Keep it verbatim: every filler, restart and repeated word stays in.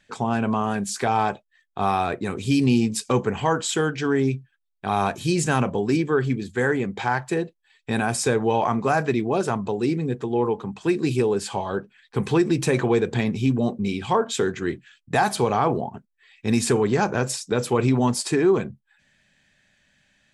A client of mine, Scott, uh, you know, he needs open heart surgery. Uh, he's not a believer. He was very impacted. And I said, well, I'm glad that he was. I'm believing that the Lord will completely heal his heart, completely take away the pain. He won't need heart surgery. That's what I want. And he said, well, yeah, that's, that's what he wants too. And